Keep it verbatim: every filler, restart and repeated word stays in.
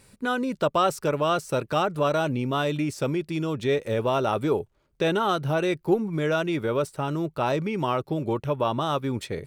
ઘટનાની તપાસ કરવા, સરકાર દ્વારા નિમાયેલી સમિતિનો જે અહેવાલ આવ્યો, તેના આધારે કુંભ મેળાની વ્યવસ્થાનું કાયમી માળખું ગોઠવવામાં આવ્યું છે.